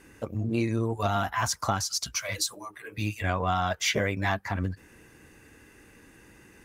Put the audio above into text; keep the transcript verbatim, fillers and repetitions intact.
new uh, asset classes to trade. So we're going to be, you know, uh, sharing that kind of in